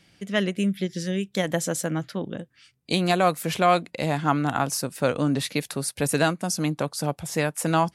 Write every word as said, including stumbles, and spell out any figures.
väldigt inflytelserika dessa senatorer. Inga lagförslag eh, hamnar alltså för underskrift hos presidenten som inte också har passerat senat.